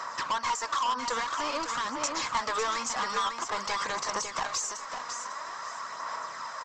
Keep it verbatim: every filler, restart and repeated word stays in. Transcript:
One has a column directly in front, and the railings are not perpendicular to the steps.